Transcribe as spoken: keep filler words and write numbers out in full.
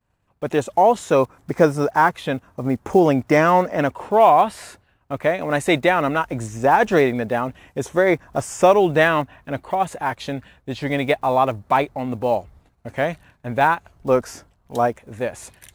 but there's also, because of the action of me pulling down and across, okay? And when I say down, I'm not exaggerating the down. It's very a subtle down and across action that you're gonna get a lot of bite on the ball, okay? And that looks like this.